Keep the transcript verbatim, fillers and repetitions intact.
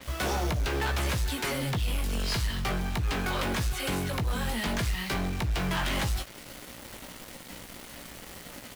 I'll take you to the candy shop. Want to taste of what I got? I'll have